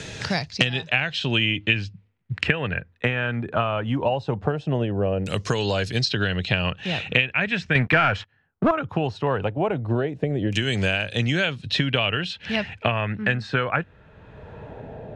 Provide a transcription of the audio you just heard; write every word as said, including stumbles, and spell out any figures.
Correct. And yeah. it actually is killing it. And uh, you also personally run a pro-life Instagram account. Yeah. And I just think, gosh, what a cool story. Like, what a great thing that you're doing that. And you have two daughters. Yep. Um, mm-hmm. And so I...